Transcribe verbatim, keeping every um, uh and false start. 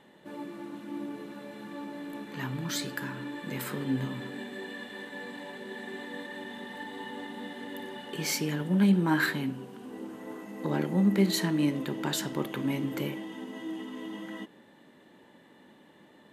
la música de fondo. Y si alguna imagen o algún pensamiento pasa por tu mente,